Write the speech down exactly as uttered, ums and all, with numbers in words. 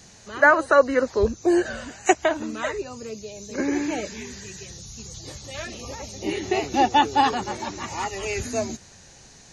That was so beautiful. Mommy over there getting the I done had something.